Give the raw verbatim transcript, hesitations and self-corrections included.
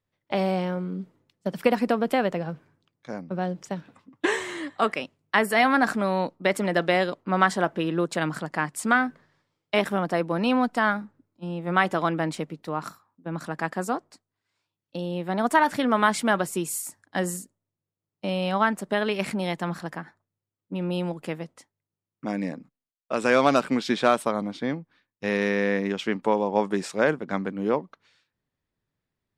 זה התפקיד הכי טוב בצוות, אגב. כן. אבל בסדר. אוקיי, אז היום אנחנו בעצם נדבר ממש על הפעילות של המחלקה עצמה, איך ומתי בונים אותה, ומה היתרון באנשי פיתוח במחלקה כזאת. ואני רוצה להתחיל ממש מהבסיס. אז אורן, תספר לי איך נראית המחלקה. ממי היא מורכבת? מעניין. אז היום אנחנו שישה עשר אנשים, יושבים פה ברוב בישראל וגם בניו יורק.